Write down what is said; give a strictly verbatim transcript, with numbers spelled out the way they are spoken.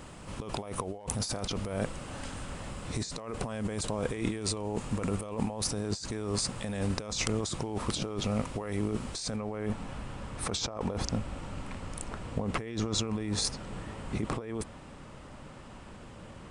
looked like a walking satchel bag. He started playing baseball at eight years old, but developed most of his skills in an industrial school for children where he was sent away for shoplifting. When Page was released, he played with